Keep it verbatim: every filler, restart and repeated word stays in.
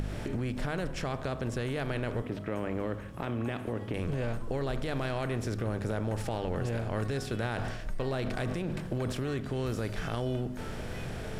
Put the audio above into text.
We kind of chalk up and say, yeah, my network is growing, or I'm networking, yeah. or like, yeah, my audience is growing because I have more followers, yeah. or this or that. But like, I think what's really cool is like how